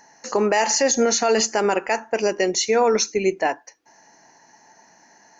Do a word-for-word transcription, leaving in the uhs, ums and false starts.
converses no sol estar marcat per la tensió o l'hostilitat.